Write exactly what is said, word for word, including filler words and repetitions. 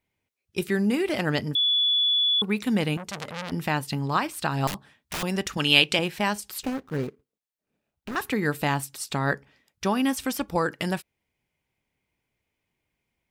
If you're new to intermittent recommitting to the intermittent fasting lifestyle, join the twenty-eight day Fast Start group. After your fast start, join us for support in the